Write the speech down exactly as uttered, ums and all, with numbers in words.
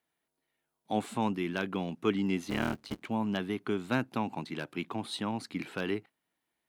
Enfant des lagans polynésiens, Titouan n'avait que vingt ans quand il a pris conscience qu'il fallait